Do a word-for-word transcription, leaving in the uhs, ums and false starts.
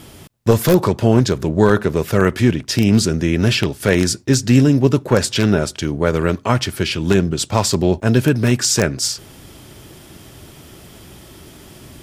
The focal point of the work of the therapeutic teams in the initial phase is dealing with the question as to whether an artificial limb is possible and if it makes sense.